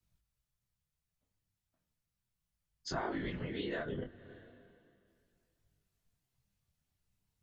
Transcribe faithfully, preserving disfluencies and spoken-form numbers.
O sea, vivir mi vida, vivir